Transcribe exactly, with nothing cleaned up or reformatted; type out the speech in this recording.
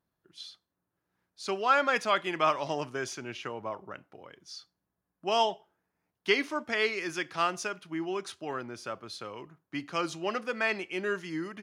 So why am I talking about all of this in a show about Rent Boys? Well, gay for pay is a concept we will explore in this episode because one of the men interviewed